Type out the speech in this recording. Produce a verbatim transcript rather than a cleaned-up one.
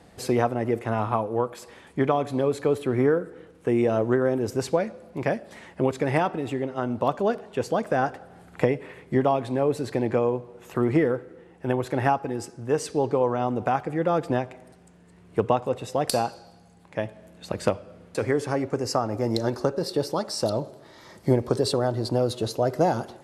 So you have an idea of kind of how it works. Your dog's nose goes through here. The uh, rear end is this way, okay? And what's going to happen is you're going to unbuckle it just like that, okay? Your dog's nose is going to go through here, and then what's going to happen is this will go around the back of your dog's neck. You'll buckle it just like that, okay? Just like so. So here's how you put this on. Again, you unclip this just like so. You're going to put this around his nose just like that.